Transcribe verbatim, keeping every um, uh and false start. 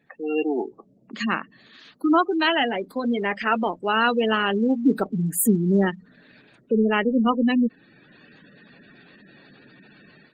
ขึ้น ค่ะ คุณพ่อคุณแม่หลาย ๆ คนเนี่ยนะคะ บอกว่าเวลาลูกอยู่กับหนังสือเนี่ย เป็นเวลาที่คุณพ่อคุณแม่มี